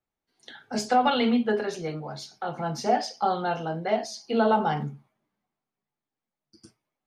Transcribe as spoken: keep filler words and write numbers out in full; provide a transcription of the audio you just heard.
Es troba al límit de tres llengües: el francès, el neerlandès i l'alemany.